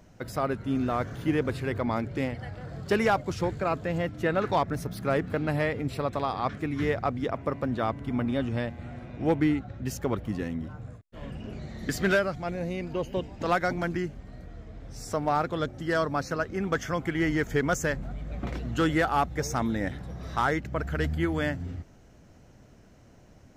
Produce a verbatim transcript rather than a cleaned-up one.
साढ़े तीन लाख खीरे बछड़े का मांगते हैं। चलिए आपको शौक कराते हैं। चैनल को आपने सब्सक्राइब करना है। इंशाल्लाह ताला आपके लिए अब ये अपर पंजाब की मंडियां जो हैं वो भी डिस्कवर की जाएंगी। बिस्मिल्लाहिर्रहमानिर्रहीम। दोस्तों, तलागंग मंडी सोमवार को लगती है और माशाल्लाह इन बछड़ों के लिए ये फेमस है जो ये आपके सामने है। हाइट पर खड़े किए हुए हैं।